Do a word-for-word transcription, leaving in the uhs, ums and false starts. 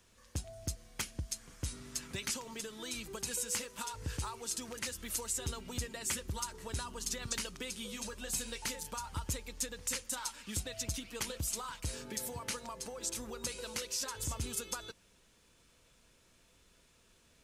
They told me to leave, but this is hip-hop. I was doing this before selling weed in that Ziploc. When I was jamming the Biggie, you would listen to Kids Bop. I'll take it to the tip-top. You snitch and keep your lips locked. Before I bring my boys through and make them lick shots, my music about to